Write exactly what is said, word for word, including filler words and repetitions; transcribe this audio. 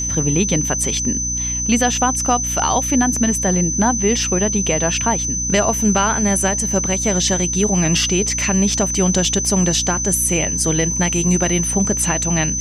Privilegien verzichten. Lisa Schwarzkopf, auch Finanzminister Lindner will Schröder die Gelder streichen. Wer offenbar an der Seite verbrecherischer Regierungen steht, kann nicht auf die Unterstützung des Staates zählen, so Lindner gegenüber den Funke-Zeitungen.